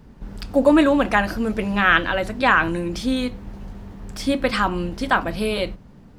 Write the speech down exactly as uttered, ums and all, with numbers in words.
กูก็ไม่รู้เหมือนกันคือมันเป็นงานอะไรสักอย่างนึงที่ที่ไปทำที่ต่างประเทศ